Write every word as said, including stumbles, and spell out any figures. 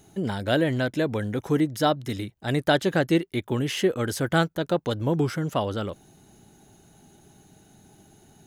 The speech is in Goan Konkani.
नागालँडांतल्या बंडखोरीक जाप दिली आनी ताचेखातीर एकुणीसशें अडसठांत ताका पद्मभूषण फावो जालो.